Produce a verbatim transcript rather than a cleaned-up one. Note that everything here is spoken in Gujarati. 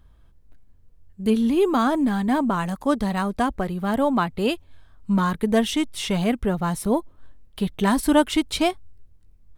દિલ્હીમાં નાના બાળકો ધરાવતા પરિવારો માટે માર્ગદર્શિત શહેર પ્રવાસો કેટલા સુરક્ષિત છે?